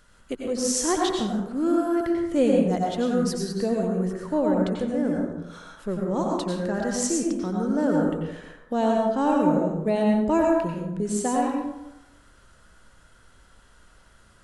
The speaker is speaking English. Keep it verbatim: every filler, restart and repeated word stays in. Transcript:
It was such a good thing that Jonas was going with corn to the mill, for Walter got a seat on the load, while Haro ran barking beside him.